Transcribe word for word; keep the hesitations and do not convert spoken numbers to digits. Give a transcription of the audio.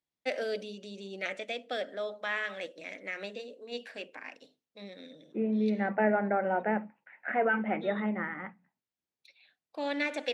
เออ ๆ ดี ๆ ๆ นะ จะได้เปิดโลกบ้าง อะไรอย่างเงี้ย น้าไม่ได้ ไม่เคยไป อืม จริง ดีนะ ไปลอนดอนแล้วแบบ ใครวางแผนอเที่ยวให้ืม น้า? ก็น่าจะเป็น